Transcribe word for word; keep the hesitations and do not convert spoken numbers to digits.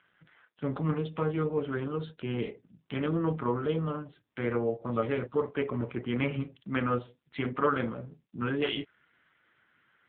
Son como un espacio, Josué, en los que tiene uno problemas, pero cuando hace deporte como que tiene menos cien problemas. No sé si ahí